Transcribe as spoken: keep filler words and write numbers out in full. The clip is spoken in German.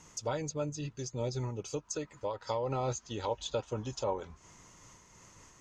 neunzehnhundertzweiundzwanzig bis neunzehnhundertvierzig war Kaunas die Hauptstadt von Litauen.